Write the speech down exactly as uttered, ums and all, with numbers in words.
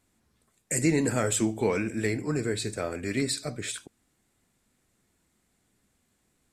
Qegħdin inħarsu wkoll lejn università li riesqa biex tkun.